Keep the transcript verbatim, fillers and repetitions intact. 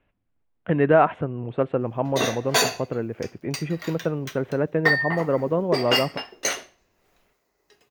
ان ده احسن مسلسل لمحمد رمضان في الفتره اللي فاتت. انت شفتي مثلا مسلسلات تاني لمحمد رمضان ولا ده؟